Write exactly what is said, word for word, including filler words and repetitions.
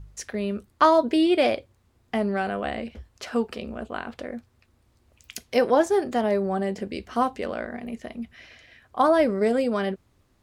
scream, "I'll beat it," and run away, choking with laughter. It wasn't that I wanted to be popular or anything. All I really wanted